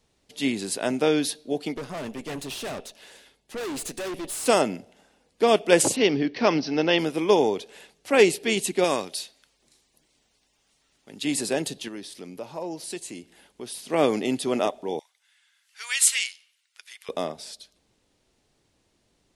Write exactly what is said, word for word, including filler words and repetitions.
Jesus, and those walking behind began to shout, "Praise to David's son! God bless him who comes in the name of the Lord! Praise be to God!" When Jesus entered Jerusalem, the whole city was thrown into an uproar. "Who is he?" the people asked.